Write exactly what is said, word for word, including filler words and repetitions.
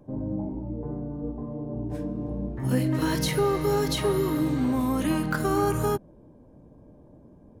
Ой, бачу, бачу, море коро.